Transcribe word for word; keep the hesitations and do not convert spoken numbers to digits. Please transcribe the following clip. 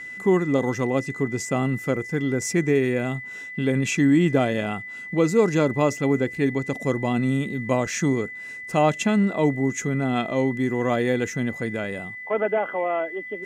کورد لە ڕۆژهەڵاتی کوردستان فەرتر لە سێ دەیە لە نشیویدایە و زۆر جار باس لەوە دەکرێت بۆتە قوربانی باشوور تا چەند ئەو بووچوونە ئەو بیرۆڕایە لە شوێنی خۆیدایە. خۆی بەداخەوە